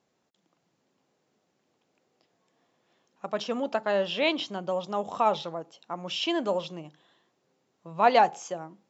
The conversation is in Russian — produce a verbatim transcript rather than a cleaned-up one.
а почему такая женщина должна ухаживать а мужчины должны валяться